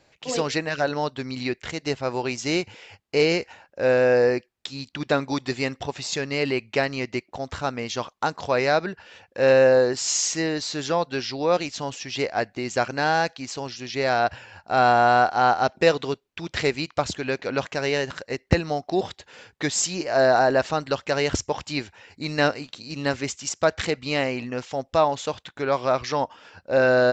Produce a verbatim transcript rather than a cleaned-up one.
qui sont Oui, généralement de milieux très défavorisés et euh, qui tout d'un coup deviennent professionnels et gagnent des contrats, mais genre incroyables. Euh, ce, ce genre de joueurs, ils sont sujets à des arnaques, ils sont sujets à, à- à- à perdre tout très vite parce que le- leur carrière est tellement courte que si euh, à la fin de leur carrière sportive, ils n'a- ils n'investissent pas très bien, ils ne font pas en sorte que leur argent